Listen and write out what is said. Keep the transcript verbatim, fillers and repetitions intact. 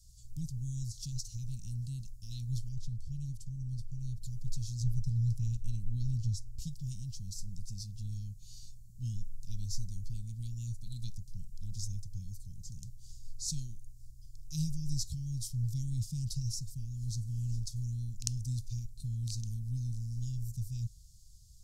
with Worlds just having ended, I was watching plenty of tournaments, plenty of competitions, everything like that, and it really just piqued my interest in the T C G O. Well, obviously they were playing in real life, but you get the point. I just like to play with cards now. So, I have all these cards from very fantastic followers of mine on Twitter, all of these pack codes, and I really love the fact